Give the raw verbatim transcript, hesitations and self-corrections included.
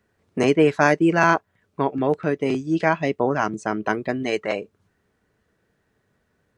你哋快啲啦!岳母佢哋依家喺寶南站等緊你哋